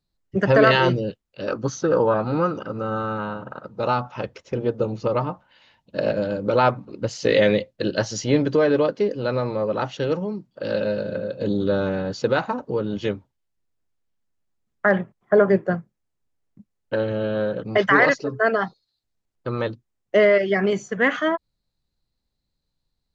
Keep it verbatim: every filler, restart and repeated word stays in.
انت بتحب ايه بتلعب ايه؟ يعني؟ آه، بصي، هو عموما انا بلعب حاجات كتير جدا بصراحه. أه بلعب، بس يعني الاساسيين بتوعي دلوقتي اللي انا ما بلعبش غيرهم أه السباحه والجيم. حلو، حلو جدا. أه انت المفروض عارف اصلا. ان انا كمل. آه يعني السباحة